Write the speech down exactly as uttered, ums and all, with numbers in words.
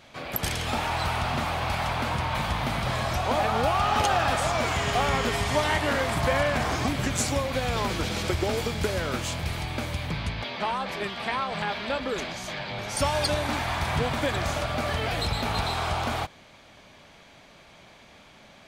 And Wallace! Oh, the swagger is there. Who can slow down the Golden Bears? Cobbs and Cal have numbers. Sullivan will finish.